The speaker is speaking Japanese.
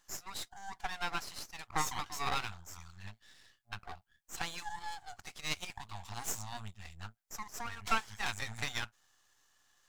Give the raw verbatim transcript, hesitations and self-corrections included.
素の思考を垂れ流ししてる感覚があるんですよね。なんか採用の目的でいいことを話すぞみたいな、そ, そういう感じでは全然やって